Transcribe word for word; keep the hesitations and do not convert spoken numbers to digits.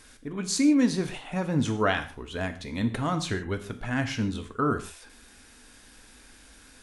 It would seem as if heaven's wrath was acting in concert with the passions of earth.